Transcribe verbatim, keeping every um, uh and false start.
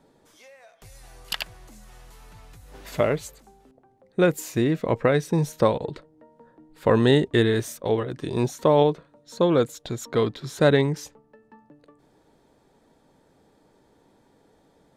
First, let's see if Opera is installed. For me, it is already installed, so let's just go to Settings.